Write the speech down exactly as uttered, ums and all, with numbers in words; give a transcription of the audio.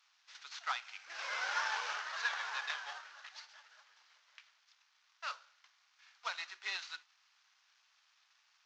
was striking. So there are no more facts. Oh, well, it appears that